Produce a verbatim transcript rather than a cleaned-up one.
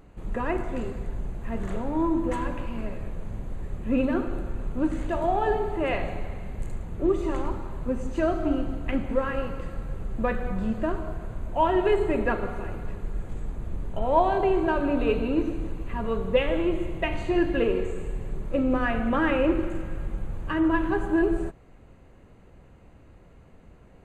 Gayatri had long black hair. Reena was tall and fair. Usha was chirpy and bright. But Geeta always picked up a fight. All these lovely ladies have a very special place in my mind and my husband's.